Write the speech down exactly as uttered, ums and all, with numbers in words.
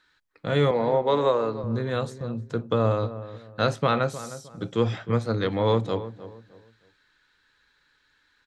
ايوه، ما هو بره الدنيا اصلا بتبقى. أنا اسمع ناس بتروح مثلا الامارات او